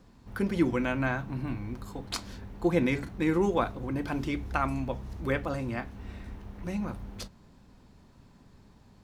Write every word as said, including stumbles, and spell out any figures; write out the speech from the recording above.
ขึ้นไปอยู่บนนั้นนะกูเห็นในในรูปอ่ะโอ้ในพันทิปตามแบบเว็บอะไรเงี้ยแม่งแบบ